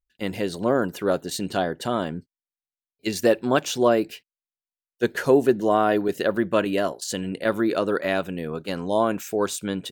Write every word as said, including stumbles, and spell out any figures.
and has learned throughout this entire time is that much like the COVID lie with everybody else and in every other avenue, again, law enforcement